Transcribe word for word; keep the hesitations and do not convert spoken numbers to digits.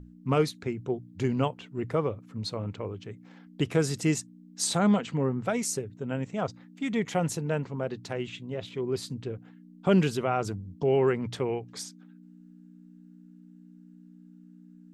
most people do not recover from Scientology because it is so much more invasive than anything else. If you do transcendental meditation, yes, you'll listen to hundreds of hours of boring talks.